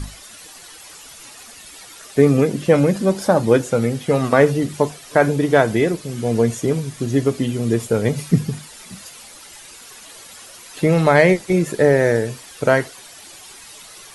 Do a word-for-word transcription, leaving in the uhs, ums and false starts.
Tem muito, tinha muitos outros sabores também. Tinha um mais de focado em brigadeiro, com bombom em cima. Inclusive eu pedi um desse também. Tinha um mais é, pra